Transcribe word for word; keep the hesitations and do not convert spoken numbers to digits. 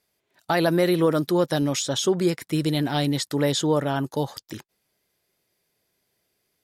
Aila Meriluodon tuotannossa subjektiivinen aines tulee suoraan kohti.